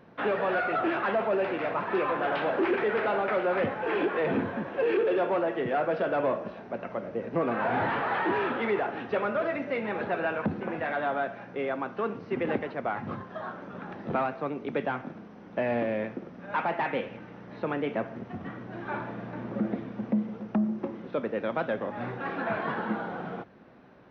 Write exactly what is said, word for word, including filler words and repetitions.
要放在这里，还要放在这里吧？要放在哪不？这个干老搞什么？哎，要放在这里，啊，不晓得不？不打过来的，弄弄。Ibida, siamo andati di senne, ma stava dando così mi dava e a Maton si vede che c'è ba. Bava son ibida. Eh, apa tabe. Sono andata. Sto vedendo, vado.